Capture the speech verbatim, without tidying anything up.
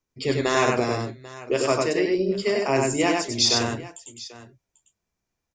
که مردن، به خاطر اینکه اذیت میشن.